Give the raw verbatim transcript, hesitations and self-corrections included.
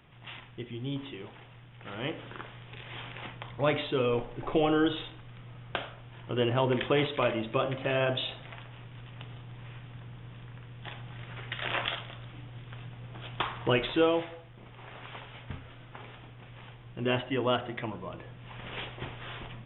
if you need to. All right, like so. The corners are then held in place by these button tabs. Like so. And that's the elastic comer bud.